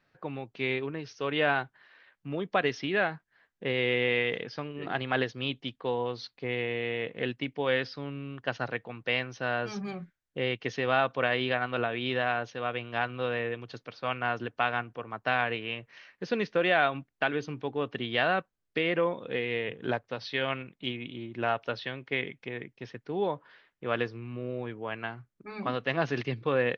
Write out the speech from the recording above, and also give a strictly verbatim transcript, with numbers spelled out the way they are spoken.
como que una historia muy parecida. Eh, son Sí. animales míticos, que el tipo es un cazarrecompensas, Ujú. eh, que se va por ahí ganando la vida, se va vengando de, de muchas personas, le pagan por matar y es una historia un- tal vez un poco trillada, pero eh, la actuación y, y la adaptación que, que, que se tuvo igual es muy buena. Mm. Cuando tengas el tiempo de